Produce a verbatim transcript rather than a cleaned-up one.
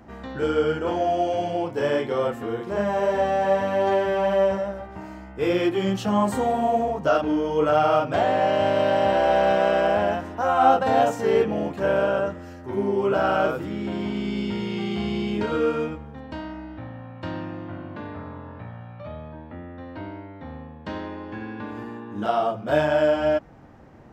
le long des golfes clairs, et d'une chanson d'amour la mer a bercé mon cœur pour la vie. La mer